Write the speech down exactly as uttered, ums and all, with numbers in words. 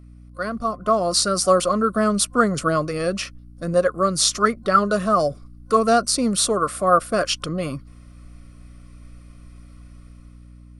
Grandpop Dawes says there's underground springs round the edge, and that it runs straight down to hell, though that seems sort of far-fetched to me.